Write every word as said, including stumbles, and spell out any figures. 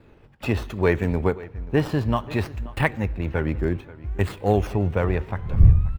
just waving the whip. This is not just technically very good, it's also very effective.